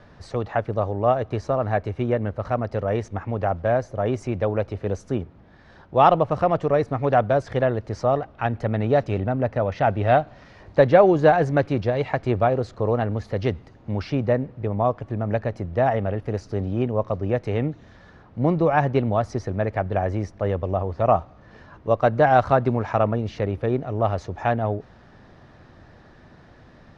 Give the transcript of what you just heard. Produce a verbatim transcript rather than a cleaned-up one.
سعود حفظه الله اتصالا هاتفيا من فخامة الرئيس محمود عباس رئيس دولة فلسطين. وأعرب فخامة الرئيس محمود عباس خلال الاتصال عن تمنياته للمملكة وشعبها تجاوز أزمة جائحة فيروس كورونا المستجد، مشيدا بمواقف المملكة الداعمة للفلسطينيين وقضيتهم منذ عهد المؤسس الملك عبد العزيز طيب الله ثراه. وقد دعا خادم الحرمين الشريفين الله سبحانه